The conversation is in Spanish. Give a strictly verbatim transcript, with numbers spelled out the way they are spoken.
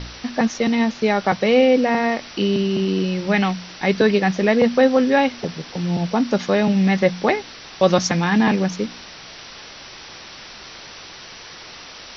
canciones así a capela y bueno, ahí tuve que cancelar y después volvió a este, pues como, ¿cuánto fue? ¿Un mes después? ¿O dos semanas? Algo así.